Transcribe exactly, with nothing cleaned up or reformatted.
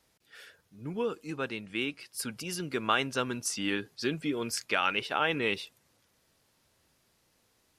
Nur über den Weg zu diesem gemeinsamen Ziel sind wir uns gar nicht einig.